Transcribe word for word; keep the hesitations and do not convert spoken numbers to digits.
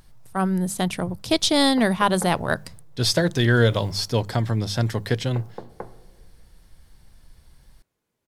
from the central kitchen, or how does that work? To start the year, it'll still come from the central kitchen.